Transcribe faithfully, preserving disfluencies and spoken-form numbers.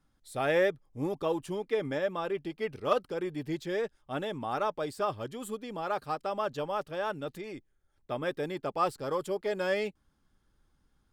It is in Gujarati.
સાહેબ, હું કહું છું કે મેં મારી ટિકિટ રદ કરી દીધી છે અને મારા પૈસા હજુ સુધી મારા ખાતામાં જમા થયા નથી. તમે તેની તપાસ કરો છો કે નહીં?